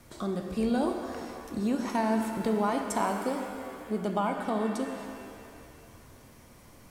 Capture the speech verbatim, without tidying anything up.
On the pillow you have the white tag with the barcode